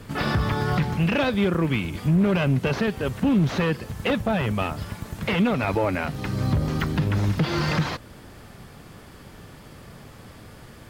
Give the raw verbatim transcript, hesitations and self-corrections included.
Ràdio Rubí, noranta-set punt set F M. Enhorabona.